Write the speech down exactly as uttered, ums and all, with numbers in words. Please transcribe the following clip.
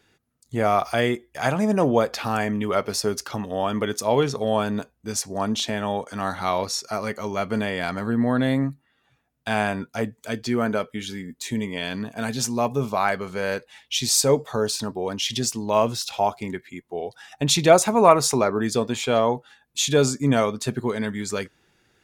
Yeah, I I don't even know what time new episodes come on, but it's always on this one channel in our house at like eleven a.m. every morning. And I I do end up usually tuning in, and I just love the vibe of it. She's so personable, and she just loves talking to people. And she does have a lot of celebrities on the show. She does, you know, the typical interviews like